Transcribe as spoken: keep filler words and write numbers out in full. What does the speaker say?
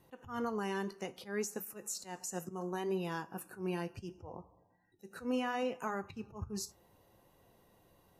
upon a land that carries the footsteps of millennia of Kumeyaay people. The Kumeyaay are a people whose